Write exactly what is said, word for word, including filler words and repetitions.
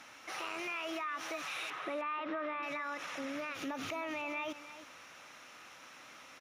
यहाँ पे मलाई वगैरह होती है, मगर मैंने